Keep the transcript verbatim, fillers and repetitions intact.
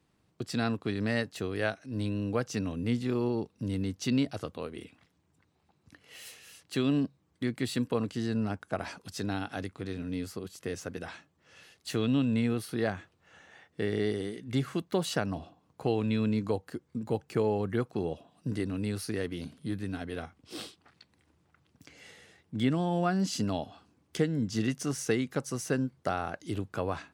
うちなぬくゆめ昼夜人月のにじゅうににちにあたとび中琉球新報の記事の中からうちなありくりのニュースを打ちてさびだ中のニュースや、えー、リフト車の購入に ご, ご協力をでのニュースやびんゆでなびら宜野湾市の県自立生活センターイルカは